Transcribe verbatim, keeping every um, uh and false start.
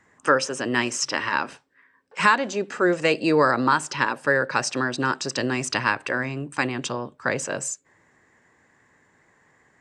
versus a nice to have. How did you prove that you were a must-have for your customers, not just a nice to have during financial crisis?